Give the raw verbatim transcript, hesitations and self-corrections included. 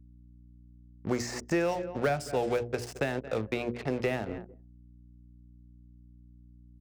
We still wrestle with the sin of being condemned.